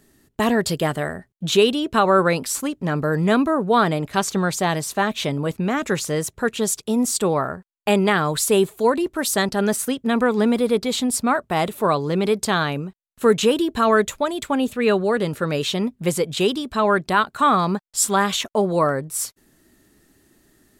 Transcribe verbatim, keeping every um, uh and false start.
better together. J D Power ranks Sleep Number number one in customer satisfaction with mattresses purchased in-store. And now save forty percent on the Sleep Number Limited Edition Smart Bed for a limited time. For J D Power twenty twenty-three award information, visit j d power dot com slash awards.